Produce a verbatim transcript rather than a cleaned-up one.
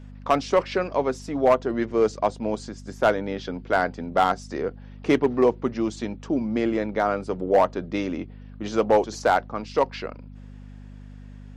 Construction of a seawater reverse osmosis desalination plant in Basseterre, capable of producing two million gallons of water daily, which is about to start construction.